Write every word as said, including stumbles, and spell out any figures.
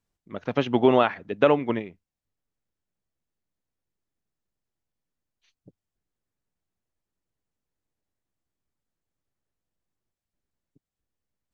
ما اكتفاش بجون واحد، ادالهم جونين.